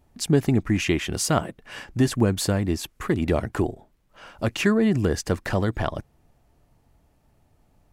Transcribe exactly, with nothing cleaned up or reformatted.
Smithing appreciation aside, this website is pretty darn cool. A curated list of color palettes